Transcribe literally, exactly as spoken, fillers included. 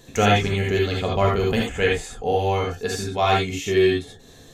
drive when you're doing like a barbell bench press, or this is why you should